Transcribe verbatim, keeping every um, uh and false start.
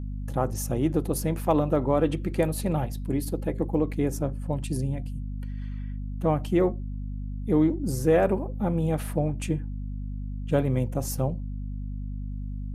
entrada e saída, eu estou sempre falando agora de pequenos sinais, por isso até que eu coloquei essa fontezinha aqui. Então aqui eu, eu zero a minha fonte de alimentação.